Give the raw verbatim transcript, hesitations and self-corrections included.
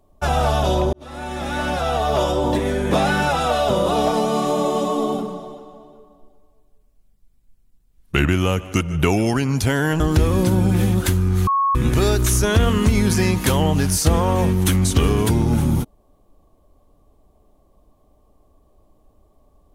Baby, lock the door and turn low. Put some music on that's soft and slow.